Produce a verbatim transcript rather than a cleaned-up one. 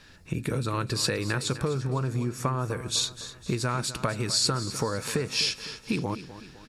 He goes on to say, now suppose one of you fathers is asked by his son for a fish. He won't